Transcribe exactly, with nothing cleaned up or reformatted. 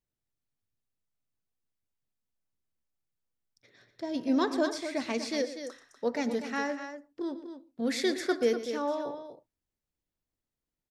对，羽毛球其实还是我感觉它不不是特别挑